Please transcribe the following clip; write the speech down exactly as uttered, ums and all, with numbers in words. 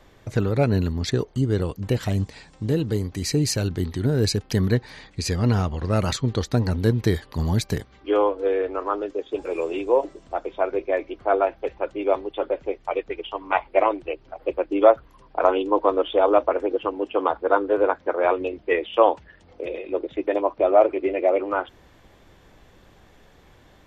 a celebrar en el Museo Ibero de Jaén del veintiséis al veintinueve de septiembre y se van a abordar asuntos tan candentes como este. Yo eh, normalmente siempre lo digo, a pesar de que quizás las expectativas muchas veces parece que son más grandes, las expectativas ahora mismo cuando se habla parece que son mucho más grandes de las que realmente son. Eh, lo que sí tenemos que hablar que tiene que haber unas